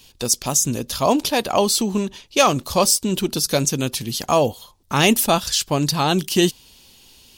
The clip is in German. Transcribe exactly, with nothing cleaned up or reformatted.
das passende Traumkleid aussuchen, ja und kosten tut das Ganze natürlich auch. Einfach, spontan Kirche